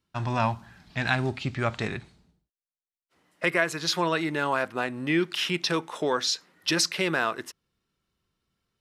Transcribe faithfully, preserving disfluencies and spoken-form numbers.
down below, and I will keep you updated. Hey guys, I just want to let you know I have my new keto course just came out. It's